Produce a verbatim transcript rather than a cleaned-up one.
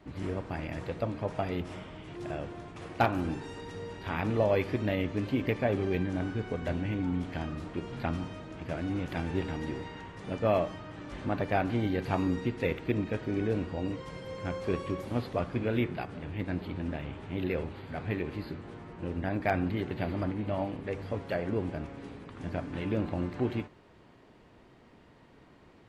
ที่เข้าไปอาจจะต้องเข้าไปตั้งฐานลอยขึ้นในพื้นที่ใกล้ๆบริเวณนั้นเพื่อกดดันไม่ให้มีการจุดซ้ำนะครับอันนี้ในทางที่ทำอยู่แล้วก็มาตรการที่จะทำพิเศษขึ้นก็คือเรื่องของหากเกิดจุดฮอตสปอตขึ้นก็รีบดับอย่างให้ทันทีทันใดให้เร็วดับให้เร็วที่สุดรวมทั้งการที่ประชาสัมพันธ์พี่น้องได้เข้าใจร่วมกันนะครับในเรื่องของผู้ที่